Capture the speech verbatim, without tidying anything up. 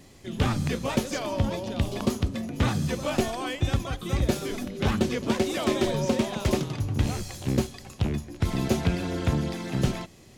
Rock your butt, yo. Rock your butt. Oh, ain't nothing but something to do. Rock your butt, yo.